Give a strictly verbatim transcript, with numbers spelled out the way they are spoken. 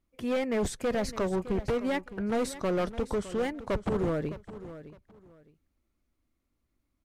Kien euskerazko Wikipediak noizko lortuko zuen kopuru hori.